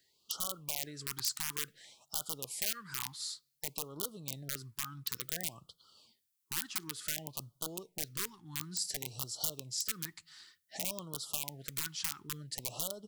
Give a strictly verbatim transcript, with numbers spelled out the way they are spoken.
charred bodies were discovered after the farmhouse that they were living in was burned to the ground. Richard was found with, a bullet, with bullet wounds to his head and stomach. Helen was found with a gunshot wound to the head